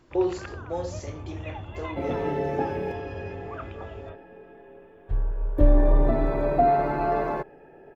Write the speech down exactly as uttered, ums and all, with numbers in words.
Who's the most sentimental girl?